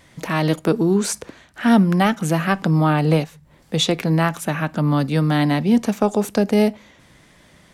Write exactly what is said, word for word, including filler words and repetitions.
متعلق به اوست، هم نقض حق مؤلف به شکل نقض حق مادی و معنوی اتفاق افتاده